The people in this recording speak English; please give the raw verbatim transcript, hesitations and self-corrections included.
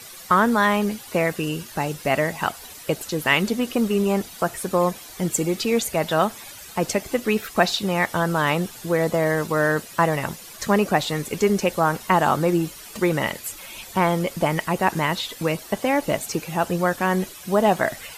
Online Therapy by BetterHelp. It's designed to be convenient, flexible, and suited to your schedule. I took the brief questionnaire online where there were, I don't know, twenty questions. It didn't take long at all, maybe three minutes. And then I got matched with a therapist who could help me work on whatever.